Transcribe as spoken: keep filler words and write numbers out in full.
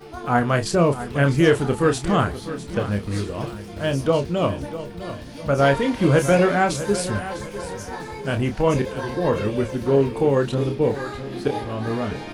I myself am here for the first time, said Nekhludoff, and don't know. But I think you had better ask this man. And he pointed to the warder with the gold cords and the book, sitting on the right.